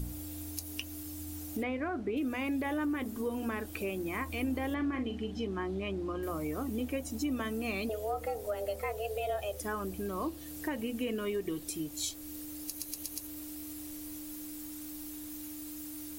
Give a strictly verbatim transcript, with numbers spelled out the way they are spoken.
Nairobi, ma en dala maduong' mar Kenya, en dala ma nigi ji mang'eny moloyo nikech ji mang'eny wuok e gwenge ka gibiro e taondno ka gigeno yudo tich.